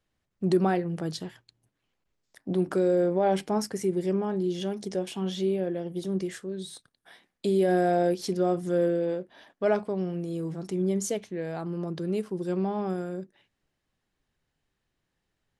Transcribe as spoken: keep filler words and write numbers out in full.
de mal, on va dire. Donc euh, voilà, je pense que c'est vraiment les gens qui doivent changer euh, leur vision des choses et euh, qui doivent... euh, voilà quoi, on est au vingt et unième siècle. À un moment donné, il faut vraiment... euh,